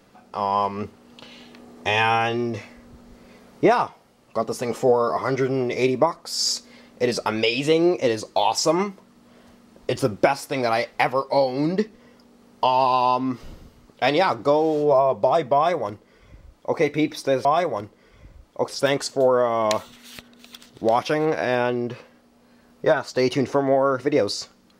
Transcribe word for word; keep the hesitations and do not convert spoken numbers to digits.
Um, and yeah, got this thing for one hundred eighty bucks. It is amazing. It is awesome. It's the best thing that I ever owned. Um, and yeah, go uh, buy, buy one. Okay, peeps, there's buy one. Okay, thanks for uh, watching, and yeah, stay tuned for more videos.